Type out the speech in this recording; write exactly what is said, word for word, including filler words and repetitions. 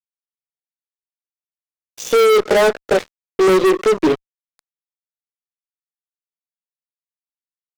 Синий трактор на ютубе.